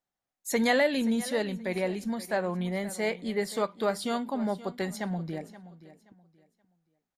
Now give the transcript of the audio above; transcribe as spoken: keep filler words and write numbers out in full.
Señala el inicio del imperialismo estadounidense y de su actuación como potencia mundial.